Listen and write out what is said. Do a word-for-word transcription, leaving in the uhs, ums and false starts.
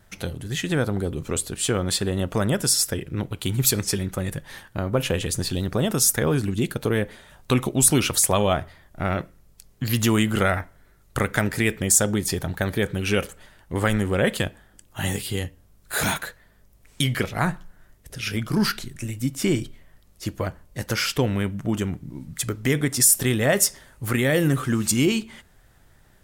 что в две тысячи девятом году просто все население планеты состоит, ну окей, не все население планеты, большая часть населения планеты состояла из людей, которые, только услышав слова видеоигра про конкретные события, там, конкретных жертв войны в Ираке, они такие, как? Игра? Это же игрушки для детей. Типа, это что, мы будем, типа, бегать и стрелять в реальных людей?